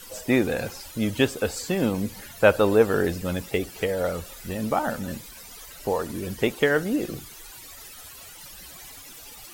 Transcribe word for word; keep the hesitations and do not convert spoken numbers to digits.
do this. You just assume that the liver is going to take care of the environment for you and take care of you.